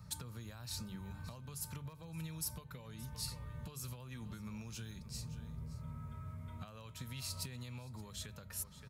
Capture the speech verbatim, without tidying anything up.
to wyjaśnił albo spróbował mnie uspokoić, pozwoliłbym mu żyć. Ale oczywiście nie mogło się tak stać.